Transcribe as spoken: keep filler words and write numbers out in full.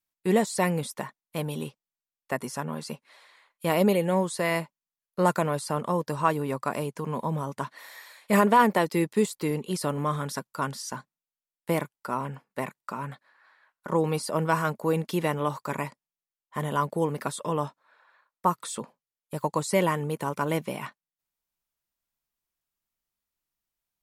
Ylös sängystä, Emily, täti sanoisi. Ja Emily nousee. Lakanoissa on outo haju, joka ei tunnu omalta. Ja hän vääntäytyy pystyyn ison mahansa kanssa. Verkkaan, verkkaan. Ruumis on vähän kuin kiven lohkare. Hänellä on kulmikas olo, paksu ja koko selän mitalta leveä.